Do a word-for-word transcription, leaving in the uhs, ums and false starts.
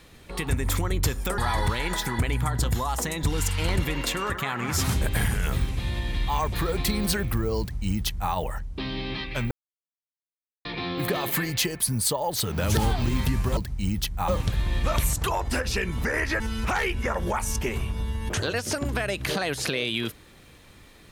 In the twenty to thirty hour range through many parts of Los Angeles and Ventura counties. Our proteins are grilled each hour. And we've got free chips and salsa that won't leave you broke each hour. The Scottish invasion hate your whiskey. Listen very closely, you